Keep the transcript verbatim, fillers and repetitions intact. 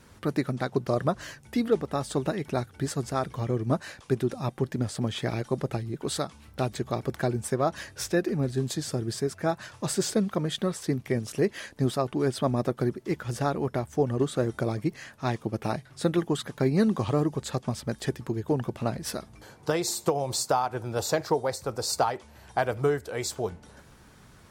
प्रति घण्टाको दरमा तीव्र बतास चल्दा एक लाख बीस हजार घरहरूमा विद्युत आपूर्तिमा समस्या आएको बताइएको छ। राज्यको आपतकालीन सेवा स्टेट इमर्जेन्सी सर्भिसेसका असिस्टेन्ट कमिश्नर सिन केन्सले न्यू साउथ वेल्समा मात्र करिब एक हजारवटा फोनहरू सहयोगका लागि आएको बताए। सेन्ट्रल कोस्टका कैयन घरहरूको छतमा समेत क्षति पुगेको उनको भनाइ छ। These storms started in the central west of the state and have moved eastward.